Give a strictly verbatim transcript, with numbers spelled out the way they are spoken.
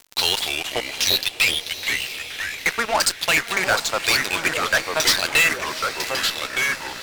If we wanted to play Runo to a beat that would be like